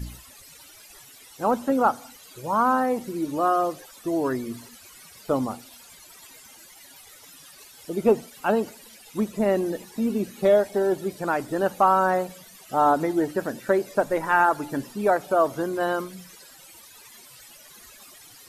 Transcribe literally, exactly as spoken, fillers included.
Now I want you to think about, why do we love stories so much? Well, because I think we can see these characters, we can identify uh, maybe with different traits that they have, we can see ourselves in them.